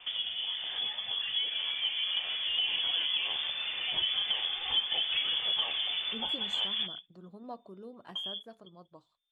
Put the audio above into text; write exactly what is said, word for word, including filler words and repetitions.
انتي مش فاهمة، دول هما كلهم اساتذة في المطبخ.